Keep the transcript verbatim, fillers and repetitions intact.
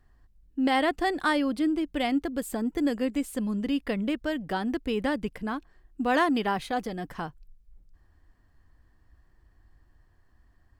Marathon आयोजन दे परैंत्त बसंत नगर दे समुंदरी कंढे पर गंद पेदा दिक्खना बड़ा निराशाजनक हा।